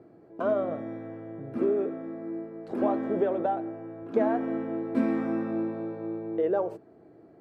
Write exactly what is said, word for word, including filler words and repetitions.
un, deux, trois coups vers le bas, quatre. Et là, on